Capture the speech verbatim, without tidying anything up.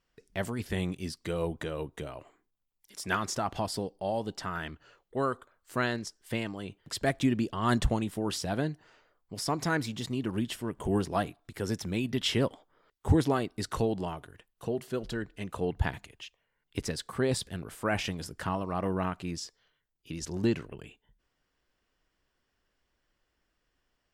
everything is go, go, go. It's nonstop hustle all the time. Work, friends, family, expect you to be on twenty-four seven. Well, sometimes you just need to reach for a Coors Light because it's made to chill. Coors Light is cold lagered, cold filtered, and cold packaged. It's as crisp and refreshing as the Colorado Rockies. It is literally